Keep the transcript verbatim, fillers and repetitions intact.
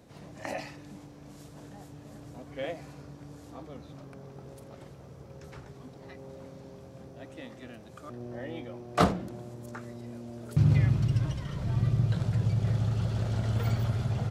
Okay. I'm gonna. I can't get in the car. There you go.